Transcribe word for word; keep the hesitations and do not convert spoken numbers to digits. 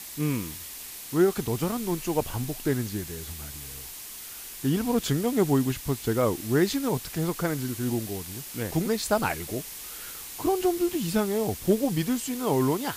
음, 왜 이렇게 너절한 논조가 반복되는지에 대해서 말이에요. 일부러 증명해 보이고 싶어서 제가 외신을 어떻게 해석하는지를 들고 온 거거든요. 네. 국내 시사 말고. 그런 점들도 이상해요. 보고 믿을 수 있는 언론이